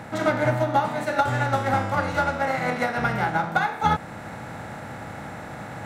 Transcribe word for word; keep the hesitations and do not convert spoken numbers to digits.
Mucho más beautiful love is a love and a love your heart for. Y yo los veré el día de mañana. Bye.